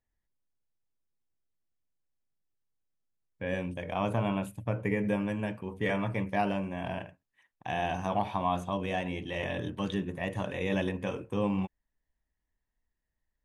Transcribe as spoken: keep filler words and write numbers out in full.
فهمتك. عامة أنا استفدت جدا منك، وفي أماكن فعلا آه، آه، هروحها مع أصحابي، يعني اللي هي البادجت بتاعتها قليلة اللي أنت قلتهم.